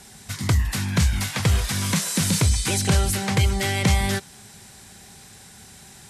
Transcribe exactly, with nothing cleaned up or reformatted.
It's close to midnight and